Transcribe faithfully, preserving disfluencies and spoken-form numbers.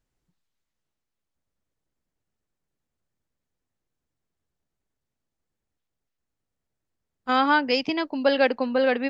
हाँ हाँ, गई थी ना कुंभलगढ़, कुंभलगढ़ भी